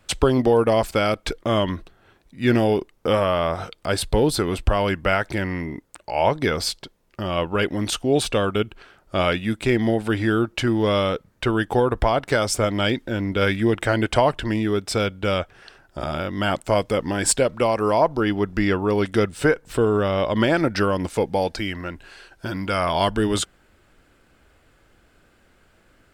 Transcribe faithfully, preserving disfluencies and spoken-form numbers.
springboard off that, um, you know, uh, I suppose it was probably back in August, uh, right when school started. Uh, you came over here to uh, to record a podcast that night, and uh, you had kind of talked to me. You had said uh, uh, Matt thought that my stepdaughter Aubrey would be a really good fit for uh, a manager on the football team, and and uh, Aubrey was